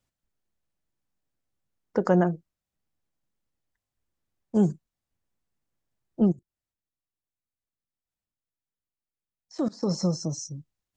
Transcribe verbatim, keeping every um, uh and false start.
とかな。うん。うん。そうそうそうそうそう。